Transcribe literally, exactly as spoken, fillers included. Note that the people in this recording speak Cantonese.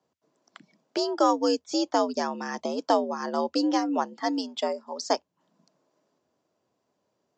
邊個會知道油麻地道華路邊間雲吞麵最好食